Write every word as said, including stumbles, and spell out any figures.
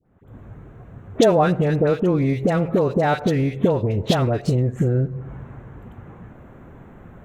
就完全得助于将作家置于作品上的心思。